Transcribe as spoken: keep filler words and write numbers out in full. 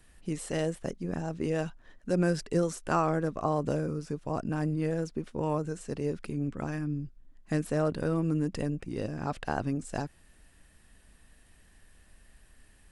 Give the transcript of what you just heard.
He says that you have here the most ill-starred of all those who fought nine years before the city of King Priam, and sailed home in the tenth year after having sacked